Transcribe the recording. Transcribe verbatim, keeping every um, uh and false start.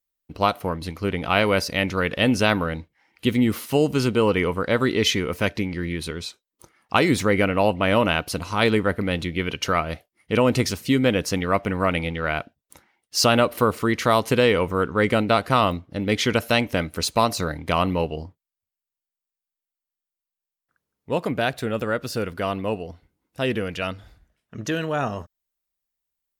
platforms including iOS, Android, and Xamarin, giving you full visibility over every issue affecting your users. I use Raygun in all of my own apps and highly recommend you give it a try. It only takes a few minutes and you're up and running in your app. Sign up for a free trial today over at raygun dot com and make sure to thank them for sponsoring Gone Mobile. Welcome back to another episode of Gone Mobile. How you doing, John? I'm doing well.